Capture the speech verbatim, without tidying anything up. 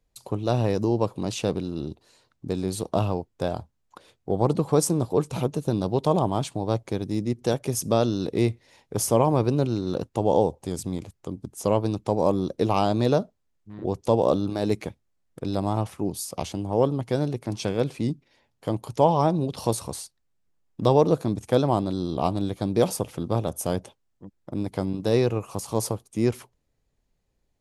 كلها يا دوبك ماشية بال باللي يزقها وبتاع. وبرضه كويس انك قلت حتة ان ابوه طالع معاش مبكر، دي دي بتعكس بقى الايه، الصراع ما بين ال- الطبقات يا زميلي. الط- الصراع بين الطبقة ال- العاملة مم. والطبقة المالكة اللي معاها فلوس، عشان هو المكان اللي كان شغال فيه كان قطاع عام متخصص. ده برضه كان بيتكلم عن ال... عن اللي كان بيحصل في البلد ساعتها، ان كان داير خصخصة كتير